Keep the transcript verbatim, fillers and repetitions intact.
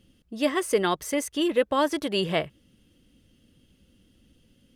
यह सीनॉप्सिस की रिपॉज़िटरी है।